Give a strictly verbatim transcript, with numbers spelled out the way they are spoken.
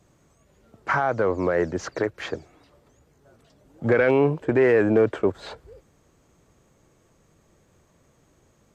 part of my description. Garang today has no troops.